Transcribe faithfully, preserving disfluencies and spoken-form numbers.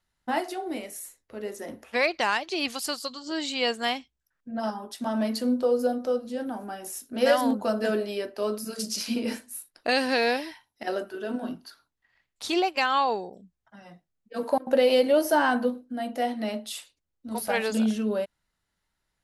Mais de um mês, por exemplo. Verdade, e você usa todos os dias, né? Não, ultimamente eu não tô usando todo dia, não, mas mesmo Não. quando eu lia todos os dias, Aham. ela dura muito. Que legal. É. Eu comprei ele usado na internet, no Comprou ele site do usa- Enjoei.